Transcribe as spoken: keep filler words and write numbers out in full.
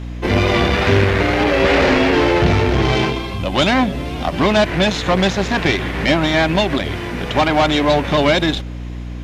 The winner, a brunette miss from Mississippi, Mary Ann Mobley. The twenty-one-year-old co-ed is